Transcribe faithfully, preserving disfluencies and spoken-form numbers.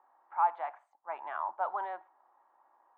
projects right now, but one of